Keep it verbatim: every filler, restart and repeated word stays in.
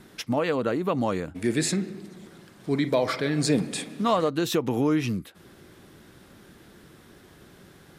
Morgen oder übermorgen? Wir wissen, wo die Baustellen sind. Na, das ist ja beruhigend.